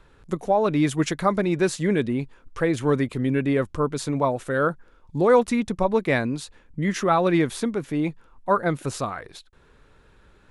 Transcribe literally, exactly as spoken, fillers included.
The qualities which accompany this unity, praiseworthy community of purpose and welfare, loyalty to public ends, mutuality of sympathy, are emphasized.